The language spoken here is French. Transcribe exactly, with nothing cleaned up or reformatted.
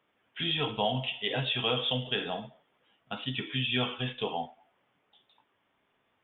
Plusieurs banques et assureurs sont présents, ainsi que plusieurs restaurants.